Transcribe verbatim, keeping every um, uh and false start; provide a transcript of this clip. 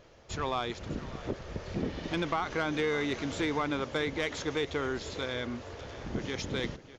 Centralised. In the background there you can see one of the big excavators. Um, we're just uh,